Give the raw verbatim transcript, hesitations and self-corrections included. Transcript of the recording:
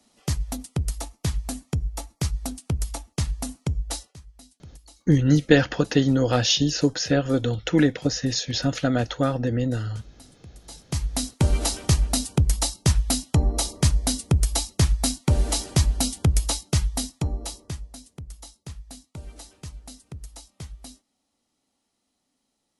Une hyperprotéinorachie s'observe dans tous les processus inflammatoires des méninges.